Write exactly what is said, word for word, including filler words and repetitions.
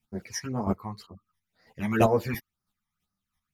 Mais qu'est-ce qu'elle me raconte? Et elle me l'a refait